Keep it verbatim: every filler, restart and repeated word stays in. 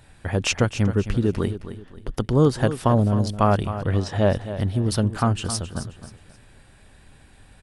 had struck him repeatedly, but the blows had fallen on his body or his head, and he was unconscious of them.